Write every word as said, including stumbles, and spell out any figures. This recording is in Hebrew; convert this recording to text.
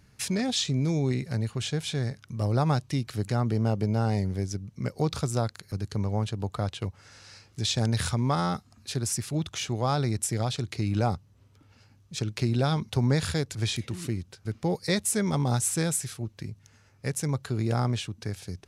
לפני השינוי, אני חושב שבעולם העתיק וגם בימי הביניים, וזה מאוד חזק, בדקמרון של בוקאצ'ו, זה שהנחמה של הספרות קשורה ליצירה של קהילה, של קהילה תומכת ושיתופית. ופה עצם המעשה הספרותי, עצם הקריאה המשותפת,